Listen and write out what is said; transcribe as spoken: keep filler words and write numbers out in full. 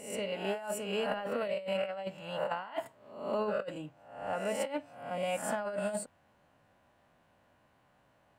સેવા તોડે એને કહેવાય દ્વિઘાત બહુપદી. બરાબર છે. અને એક્સના વર્ગનો